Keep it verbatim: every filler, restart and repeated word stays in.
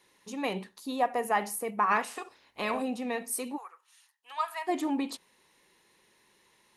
rendimento, que apesar de ser baixo, é um rendimento seguro. Numa venda de um Bitcoin